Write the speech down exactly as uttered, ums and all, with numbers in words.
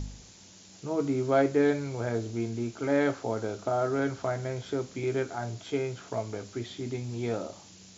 No dividend has been declared for the current financial period, unchanged from the preceding year.